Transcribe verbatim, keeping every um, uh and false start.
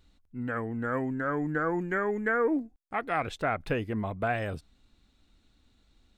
No, no, no, no, no, no. I gotta stop taking my baths.